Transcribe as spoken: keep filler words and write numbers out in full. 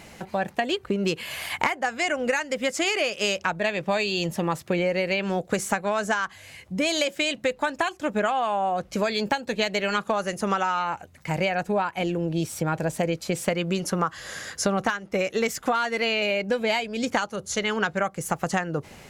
porta lì, quindi è davvero un grande piacere e a breve poi insomma spoilereremo questa cosa delle felpe e quant'altro, però ti voglio intanto chiedere una cosa, insomma la carriera tua è lunghissima, tra Serie C e Serie B, insomma sono tante le squadre dove hai militato, ce n'è una però che sta facendo